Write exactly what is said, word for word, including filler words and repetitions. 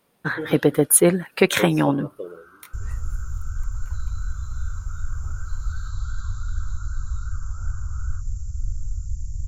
répétait-il, que craignons-nous?